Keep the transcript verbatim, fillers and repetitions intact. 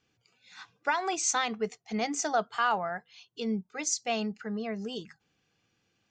Brownlie signed with Peninsula Power in Brisbane Premier League.